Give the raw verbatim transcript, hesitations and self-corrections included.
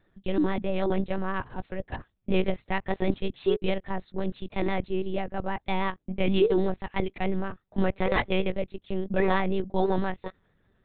girma da yawan jama'a a Afirka. Legas ta kasance cibiyar kasuwanci ta Najeriya gaba ɗaya dalilin wasu alƙalma, kuma tana ɗaya daga cikin birane goma masu